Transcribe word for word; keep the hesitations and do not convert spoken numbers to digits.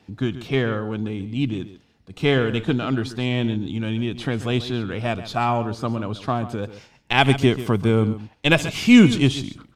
good care when they needed the care. They couldn't understand, and you know, they needed translation, or they had a child or someone that was trying to advocate for them, and that's a huge issue.